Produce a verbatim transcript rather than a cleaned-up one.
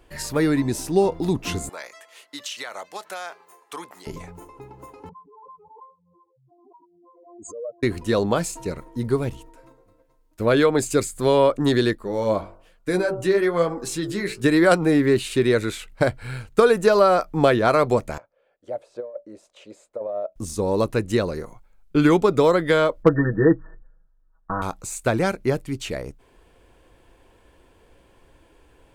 свое ремесло лучше знает и чья работа труднее. Золотых дел мастер и говорит: твое мастерство невелико. Ты над деревом сидишь, деревянные вещи режешь. Ха, то ли дело моя работа. Я все из чистого золота делаю. Любо-дорого поглядеть. А столяр и отвечает: